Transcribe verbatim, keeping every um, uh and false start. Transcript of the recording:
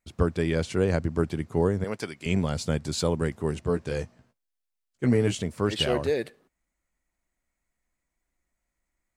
His birthday yesterday. Happy birthday to Corey. They went to the game last night to celebrate Corey's birthday. It's going to be an interesting first they hour. They sure did.